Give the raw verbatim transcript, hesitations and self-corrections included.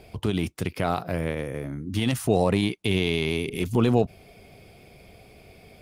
auto elettrica eh, viene fuori e, e volevo